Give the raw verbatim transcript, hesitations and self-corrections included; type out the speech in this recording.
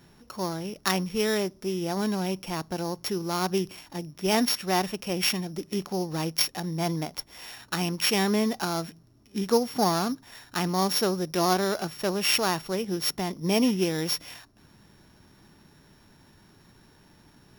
Coy. I'm here at the Illinois Capitol to lobby against ratification of the Equal Rights Amendment. I am chairman of Eagle Forum. I'm also the daughter of Phyllis Schlafly, who spent many years